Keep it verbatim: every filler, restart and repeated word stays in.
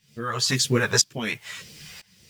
or oh six would at this point.